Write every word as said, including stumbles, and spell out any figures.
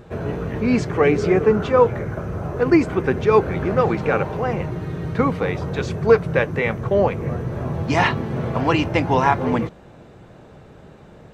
He's crazier than Joker. At least with the Joker, you know he's got a plan. Two-Face just flips that damn coin. Yeah? And what do you think will happen when...